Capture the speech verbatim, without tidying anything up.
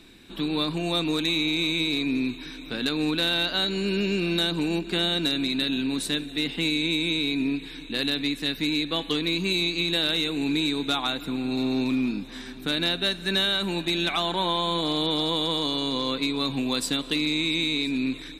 وهو مليم فلولا أنه كان من المسبحين للبث في بطنه إلى يوم يبعثون فنبذناه بالعراء وهو سقيم